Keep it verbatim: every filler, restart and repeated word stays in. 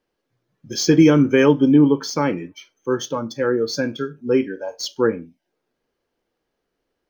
The city unveiled the new-look signage, first Ontario Centre, later that spring.